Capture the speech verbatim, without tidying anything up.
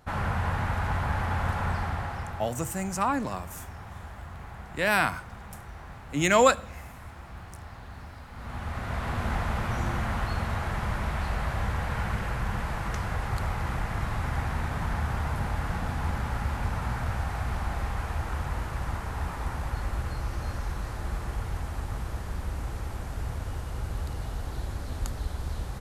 All the things I love. Yeah. And you know what?